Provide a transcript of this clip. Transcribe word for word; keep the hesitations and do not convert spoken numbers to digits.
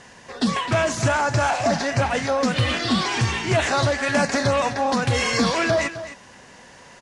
بس هذا حجب عيوني يا خلق لا تلوموني.